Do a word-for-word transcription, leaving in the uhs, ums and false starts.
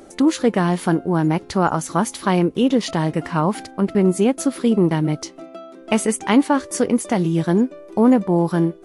Duschregal von Uamector aus rostfreiem Edelstahl gekauft und bin sehr zufrieden damit. Es ist einfach zu installieren, ohne Bohren,